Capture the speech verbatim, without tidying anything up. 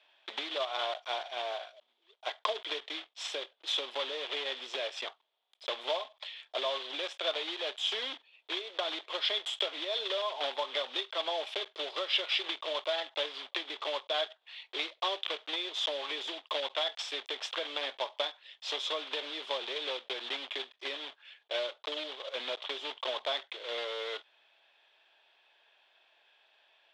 là, à, à, à, à compléter cette, ce volet réalisation. Ça vous va? Alors, je vous laisse travailler là-dessus. Et dans les prochains tutoriels, là, on va regarder comment on fait pour rechercher des contacts, ajouter des contacts et entretenir son réseau de contacts. C'est extrêmement important. Ce sera le dernier volet là, de LinkedIn euh, pour notre réseau de contacts. Euh,